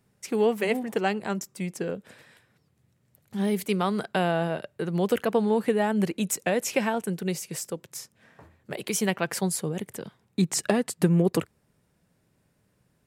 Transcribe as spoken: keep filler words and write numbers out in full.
Gewoon vijf oh. minuten lang aan het tuten. Dan heeft die man uh, de motorkap omhoog gedaan, er iets uitgehaald en toen is het gestopt. Maar ik wist niet dat klaksons zo werkten. Iets uit de motor...